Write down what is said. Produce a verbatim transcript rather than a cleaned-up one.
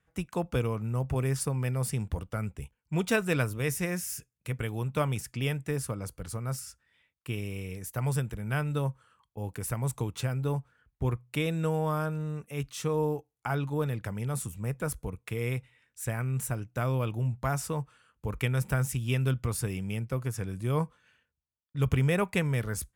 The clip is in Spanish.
pero no por eso menos importante. Muchas de las veces que pregunto a mis clientes o a las personas que estamos entrenando o que estamos coachando, ¿por qué no han hecho algo en el camino a sus metas? ¿Por qué se han saltado algún paso? ¿Por qué no están siguiendo el procedimiento que se les dio? Lo primero que me, res-